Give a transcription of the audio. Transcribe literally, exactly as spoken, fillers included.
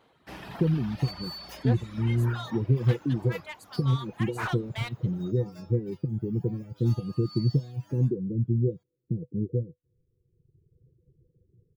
跟民众的地方也会会误会，像他有提到说他可能未来会上节目跟大家分享一些独家观点跟经验，那不会。